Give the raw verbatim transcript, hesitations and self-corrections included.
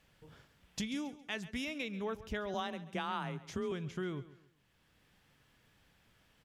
Do you, as being a North Carolina guy, true and true,